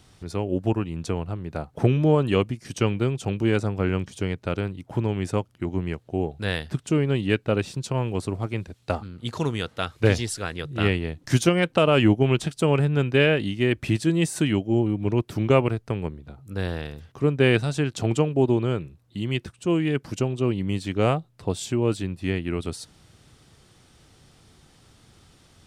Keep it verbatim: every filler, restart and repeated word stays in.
그래서 오보를 인정을 합니다. 공무원 여비 규정 등 정부 예산 관련 규정에 따른 이코노미석 요금이었고 네. 특조위는 이에 따라 신청한 것으로 확인됐다. 음, 이코노미였다. 네. 비즈니스가 아니었다. 예, 예. 규정에 따라 요금을 책정을 했는데 이게 비즈니스 요금으로 둔갑을 했던 겁니다. 네. 그런데 사실 정정보도는 이미 특조위의 부정적 이미지가 더 씌워진 뒤에 이루어졌습니다.